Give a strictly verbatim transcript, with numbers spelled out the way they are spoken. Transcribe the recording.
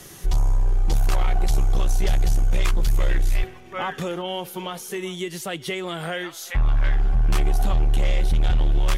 Before I get some pussy, I get some paper first. I put on for my city, yeah, just like Jalen Hurts. Niggas talking cash, ain't got no one